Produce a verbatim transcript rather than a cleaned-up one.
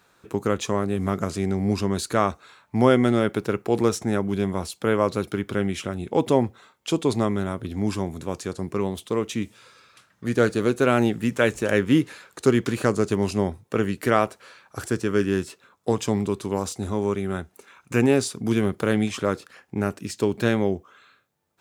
Pokračovanie magazínu Mužom bodka es ká. Moje meno je Peter Podlesný a budem vás prevádzať pri premýšľaní o tom, čo to znamená byť mužom v dvadsiatom prvom storočí. Vítajte veteráni, vítajte aj vy, ktorí prichádzate možno prvýkrát a chcete vedieť, o čom to tu vlastne hovoríme. Dnes budeme premýšľať nad istou témou.